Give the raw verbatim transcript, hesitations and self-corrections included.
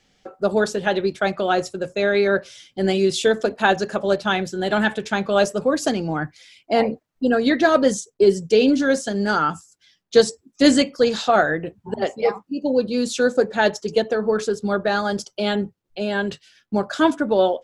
the horse that had to be tranquilized for the farrier, and they use Surefoot pads a couple of times, and they don't have to tranquilize the horse anymore. And, you know, your job is, is dangerous enough, just physically hard, that yeah. if people would use Surefoot pads to get their horses more balanced and, and more comfortable,